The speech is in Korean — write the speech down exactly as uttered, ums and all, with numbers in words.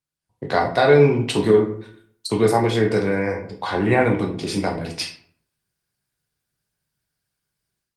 그러니까 다른 조교 조교 사무실들은 관리하는 분 계신단 말이지.